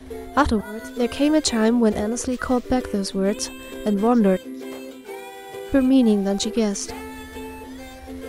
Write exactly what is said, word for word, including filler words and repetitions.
Afterward, there came a time when Annesley called back those words and wondered, deeper meaning than she guessed.